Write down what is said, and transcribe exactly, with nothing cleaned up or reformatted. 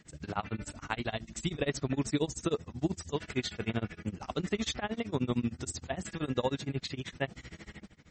das Lebenshighlight gewesen. Bereits von Mursi Oster, Woodstock ist für ihn eine Lebenseinstellung und um das Festival und all seine Geschichten